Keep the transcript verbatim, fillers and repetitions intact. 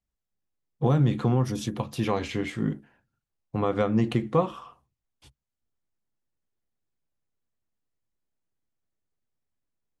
Ouais, mais comment je suis parti? Genre, je, je- on m'avait amené quelque part?